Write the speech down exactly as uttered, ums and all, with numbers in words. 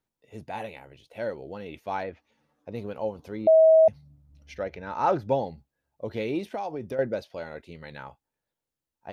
his batting average is terrible. one eighty-five. I think he went oh and three, striking out. Alex Bohm. Okay, he's probably third best player on our team right now. I